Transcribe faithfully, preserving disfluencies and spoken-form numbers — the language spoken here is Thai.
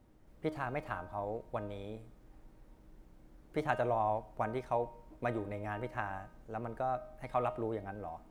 พิธาไม่ถามเขาวันนี้พิธาจะรอวันที่เขามาอยู่ในงานพิธาแล้วมันก็ให้เขารับรู้อย่างนั้นหรอ